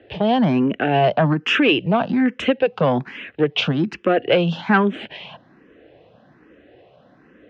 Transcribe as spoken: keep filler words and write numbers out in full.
planning uh, a retreat, not your typical retreat, but a health